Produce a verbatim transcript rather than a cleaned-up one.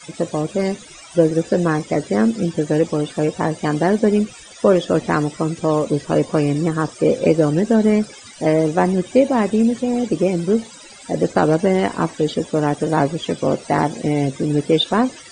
ارتباط رادیوس مرکزی هم انتظار بارش‌های پراکنده رو داریم. بارش‌ها کماکان تا روزهای پایانی هفته ادامه داره و نکته بعدی اینه که دیگه امروز به سبب افزایش سرعت وزش باد در جنوب کشور